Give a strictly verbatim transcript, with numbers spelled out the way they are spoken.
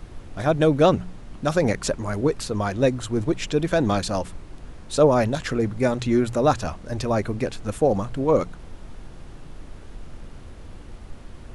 I had no gun, nothing except my wits and my legs with which to defend myself, so I naturally began to use the latter until I could get the former to work.